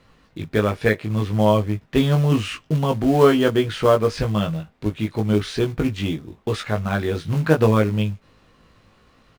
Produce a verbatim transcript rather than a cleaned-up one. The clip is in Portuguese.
e pela fé que nos move, tenhamos uma boa e abençoada semana, porque, como eu sempre digo, os canalhas nunca dormem